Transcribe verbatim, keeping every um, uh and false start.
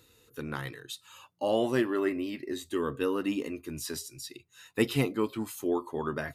the Niners. All they really need is durability and consistency. They can't go through four quarterbacks